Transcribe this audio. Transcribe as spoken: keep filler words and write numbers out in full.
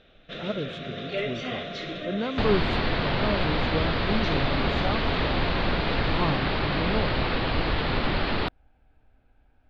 other streets with the numbers of houses run even on the south side on the north.